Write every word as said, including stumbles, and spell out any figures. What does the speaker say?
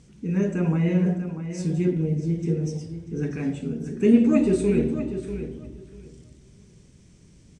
И на этом моя, моя судебная деятельность заканчивается. Ты не против, Сулей? Против, Сулей?